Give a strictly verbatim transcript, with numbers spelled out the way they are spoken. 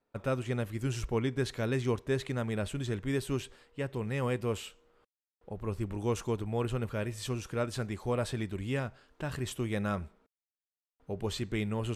τους για να ευχηθούν στους πολίτες καλές γιορτές και να μοιραστούν τις ελπίδες τους για το νέο έτος. Ο Πρωθυπουργός Σκοτ Μόρισον ευχαρίστησε όσους κράτησαν τη χώρα σε λειτουργία τα Χριστούγεννα. Όπως είπε η νόσος